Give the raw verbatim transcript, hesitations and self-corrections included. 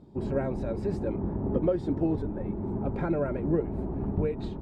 surround sound system, but most importantly, a panoramic roof, which